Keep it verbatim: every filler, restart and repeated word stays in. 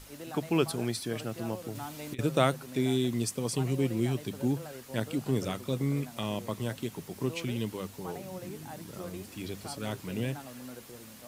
Kopulec umísťuješ na tu mapu. Je to tak, ty města vlastně můžou být dvojího typu, nějaký úplně základní a pak nějaký jako pokročilý, nebo jako v té hře to se tak jmenuje.